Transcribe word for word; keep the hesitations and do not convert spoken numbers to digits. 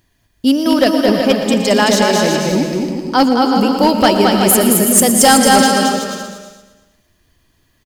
ಇನ್ನೂರಕ್ಕೂ ಹೆಚ್ಚು ಜಲಾಶಯಗಳಿದ್ದು ಅವು ವಿಕೋಪ ಎದುರಿಸಲು ಸಜ್ಜಾಗುವ